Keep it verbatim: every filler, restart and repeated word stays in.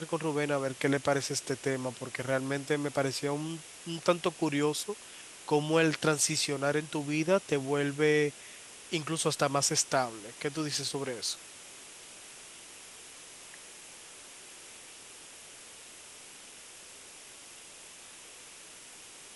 con Rubén a ver qué le parece este tema, porque realmente me parecía un, un tanto curioso cómo el transicionar en tu vida te vuelve incluso hasta más estable. ¿Qué tú dices sobre eso?